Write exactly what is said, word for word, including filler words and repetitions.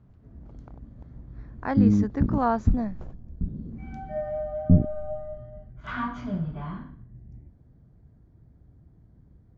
Алиса, ты классная. 사 초입니다.